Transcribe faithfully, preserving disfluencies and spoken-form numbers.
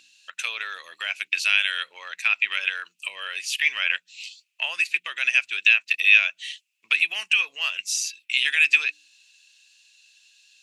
or coder or graphic designer or a copywriter or a screenwriter. All these people are going to have to adapt to A I, but you won't do it once. You're going to do it